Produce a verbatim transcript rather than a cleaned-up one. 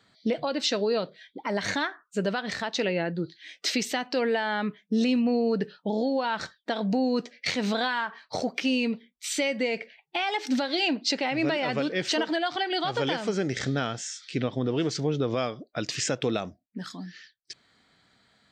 לעוד אפשרויות. הלכה זה דבר אחד של היהדות, תפיסת עולם, לימוד, רוח, תרבות, חברה, חוקים, צדק, אלף דברים שקיימים אבל, ביהדות אבל איפה, שאנחנו לא יכולים לראות אבל אותם. אבל איפה זה נכנס? כאילו אנחנו מדברים בסופו של דבר על תפיסת עולם. נכון.